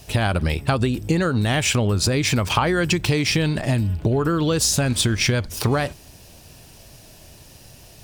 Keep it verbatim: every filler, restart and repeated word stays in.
Academy, how the internationalization of higher education and borderless censorship threaten